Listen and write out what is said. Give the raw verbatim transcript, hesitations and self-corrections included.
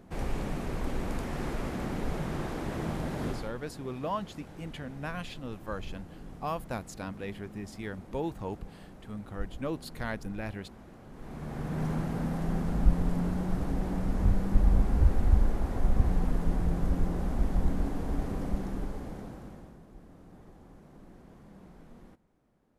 The service, who will launch the international version of that stamp later this year, and both hope to encourage notes, cards and letters.